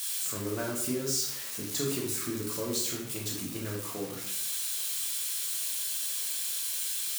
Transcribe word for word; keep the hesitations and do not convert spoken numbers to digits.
From the Lamphias, they took him through the cloister into the inner court.